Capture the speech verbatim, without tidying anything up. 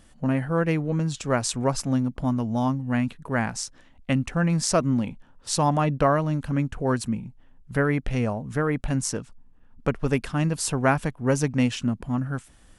when I heard a woman's dress rustling upon the long rank grass, and turning suddenly, saw my darling coming towards me, very pale, very pensive, but with a kind of seraphic resignation upon her face.